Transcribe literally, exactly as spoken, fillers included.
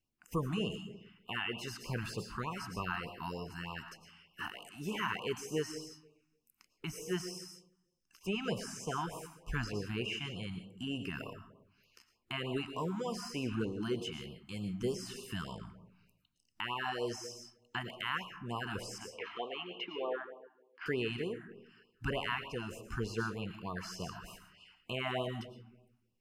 For me, uh, just kind of surprised by all of that. Uh, yeah, it's this, it's this theme of self-preservation and ego. And we almost see religion in this film as an act not of succumbing to our Creator, but an act of preserving ourselves. And